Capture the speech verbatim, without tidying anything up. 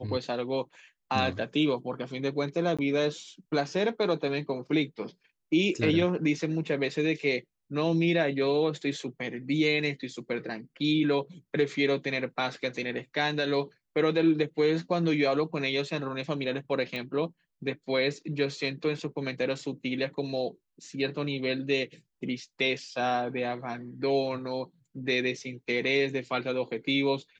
tampoco Mm, es algo no. adaptativo, porque a fin de cuentas la vida es placer, pero también conflictos. Y Claro. ellos dicen muchas veces de que, no, mira, yo estoy súper bien, estoy súper tranquilo, prefiero tener paz que tener escándalo, pero del- después cuando yo hablo con ellos en reuniones familiares, por ejemplo, después yo siento en sus comentarios sutiles como cierto nivel de tristeza, de abandono, de desinterés, de falta de objetivos.